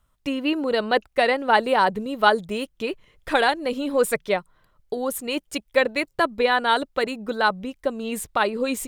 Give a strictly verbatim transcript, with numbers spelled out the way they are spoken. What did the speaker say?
TV ਮੁਰੰਮਤ ਕਰਨ ਵਾਲੇ ਆਦਮੀ ਵੱਲ ਦੇਖ ਕੇ ਖੜ੍ਹਾ ਨਹੀਂ ਹੋ ਸਕਿਆ। ਉਸ ਨੇ ਚਿੱਕੜ ਦੇ ਧੱਬਿਆਂ ਨਾਲ ਭਰੀ ਗੁਲਾਬੀ ਕਮੀਜ਼ ਪਾਈ ਹੋਈ ਸੀ।